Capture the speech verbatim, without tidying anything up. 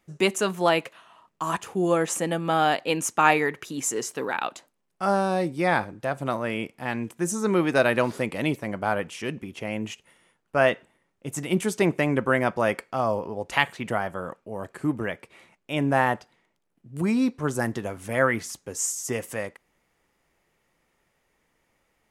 bits of like auteur cinema inspired pieces throughout. Uh, yeah, definitely. And this is a movie that I don't think anything about it should be changed, but it's an interesting thing to bring up, like, oh, well, Taxi Driver or Kubrick, in that we presented a very specific